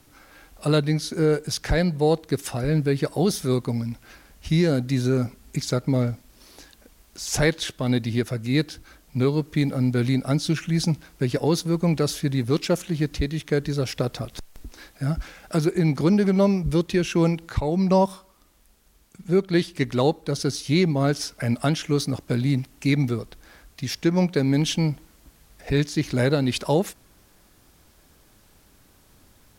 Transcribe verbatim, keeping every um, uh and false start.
Allerdings äh, ist kein Wort gefallen, welche Auswirkungen hier diese, ich sag mal, Zeitspanne, die hier vergeht, Neuruppin an Berlin anzuschließen, welche Auswirkungen das für die wirtschaftliche Tätigkeit dieser Stadt hat. Ja, also im Grunde genommen wird hier schon kaum noch wirklich geglaubt, dass es jemals einen Anschluss nach Berlin geben wird. Die Stimmung der Menschen hält sich leider nicht auf.